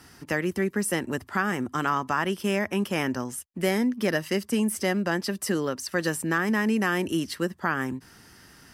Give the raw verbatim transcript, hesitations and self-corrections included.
thirty-three percent with Prime on all body care and candles. Then get a fifteen-stem bunch of tulips for just nine ninety-nine each with Prime.